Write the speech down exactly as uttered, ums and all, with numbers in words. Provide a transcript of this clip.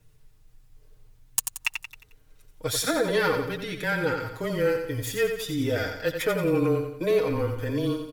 Ɔsraani a obedi Ghana akonnwa mfie pii a atwa mu no ne ɔmampanin